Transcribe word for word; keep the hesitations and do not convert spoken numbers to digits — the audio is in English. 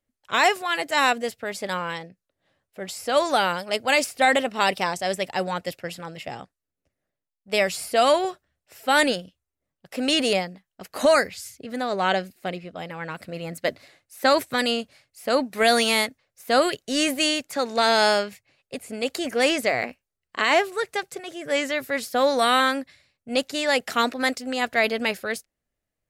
I've wanted to have this person on for so long. Like, when I started a podcast, I was like, I want this person on the show. They're so funny. A comedian, of course, even though a lot of funny people I know are not comedians, but so funny, so brilliant, so easy to love. It's Nikki Glazer. I've looked up to Nikki Glazer for so long. Nikki, like, complimented me after I did my first